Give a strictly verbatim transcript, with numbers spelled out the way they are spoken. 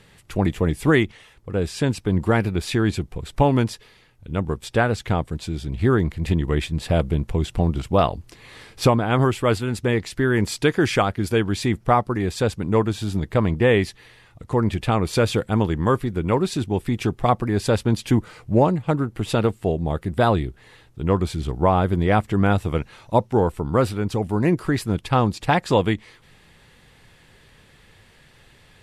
twenty twenty-three, but has since been granted a series of postponements. A number of status conferences and hearing continuations have been postponed as well. Some Amherst residents may experience sticker shock as they receive property assessment notices in the coming days. According to Town Assessor Emily Murphy, the notices will feature property assessments to one hundred percent of full market value. The notices arrive in the aftermath of an uproar from residents over an increase in the town's tax levy,